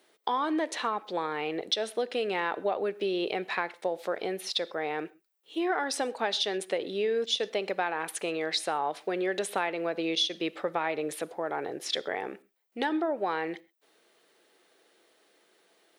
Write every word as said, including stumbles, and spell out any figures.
On the top line, just looking at what would be impactful for Instagram, here are some questions that you should think about asking yourself when you're deciding whether you should be providing support on Instagram. Number one,